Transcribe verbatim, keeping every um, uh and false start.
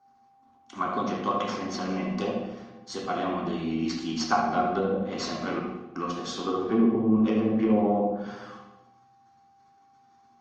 Ma concettualmente, essenzialmente, se parliamo dei dischi standard, è sempre lo stesso. Per esempio, un esempio